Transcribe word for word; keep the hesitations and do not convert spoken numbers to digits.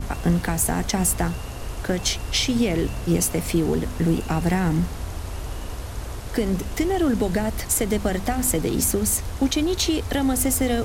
în casa aceasta, căci și el este fiul lui Avraam. Când tânărul bogat se depărtase de Isus, ucenicii rămăseseră